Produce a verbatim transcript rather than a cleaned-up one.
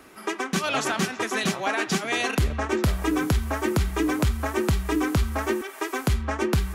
Todos los amantes de la guaracha, a ver.